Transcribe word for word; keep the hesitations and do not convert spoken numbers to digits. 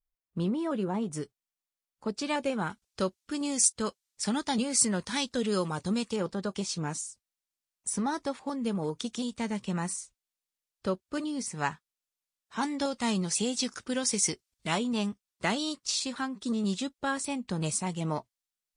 耳よりワイズ。こちらではトップニュースとその他ニュースのタイトルをまとめてお届けします。スマートフォンでもお聞きいただけます。トップニュースは、半導体の成熟プロセス、来年、第一四半期に にじゅっパーセント 値下げも。